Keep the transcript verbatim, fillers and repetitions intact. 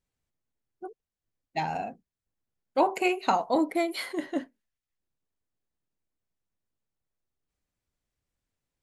呀，OK，好，OK。